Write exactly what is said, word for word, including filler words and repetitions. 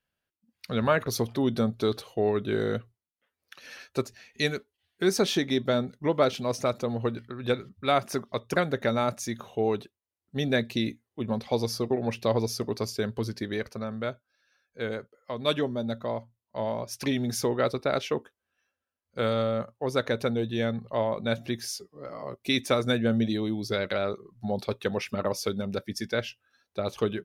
hogy a Microsoft úgy döntött, hogy tehát én összességében globálisan azt láttam, hogy ugye látszik, a trendeken látszik, hogy mindenki úgymond hazaszorul, most a hazaszorult azt ilyen pozitív értelemben. A, nagyon mennek a, a streaming szolgáltatások. Hozzá kell tenni, hogy ilyen a Netflix a kétszáznegyven millió userrel mondhatja most már azt, hogy nem deficites. Tehát, hogy